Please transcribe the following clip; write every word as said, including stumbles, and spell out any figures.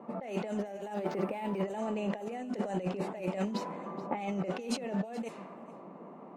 Items அதெல்லாம் வச்சுருக்கேன். And இதெல்லாம் வந்து என் கல்யாணத்துக்கு வந்த கிஃப்ட் ஐட்டம்ஸ். And கேஷியோட birthday